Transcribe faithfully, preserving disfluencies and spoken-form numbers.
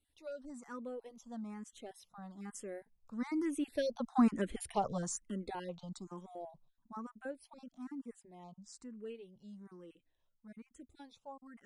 drove his elbow into the man's chest for an answer, grinned as he felt the point of his cutlass, and dived into the hole, while the boatswain and his men stood waiting eagerly, ready to plunge forward